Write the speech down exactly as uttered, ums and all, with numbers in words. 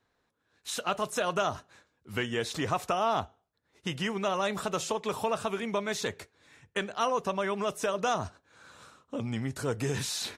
שעת הצעדה, ויש לי הפתעה. הגיעו נעליים חדשות לכל החברים במשק. אנעל אותם היום לצעדה. אני מתרגש.